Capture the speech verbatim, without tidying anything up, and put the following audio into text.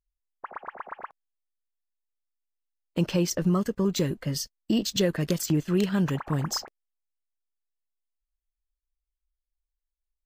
In case of multiple jokers, each joker gets you three hundred points.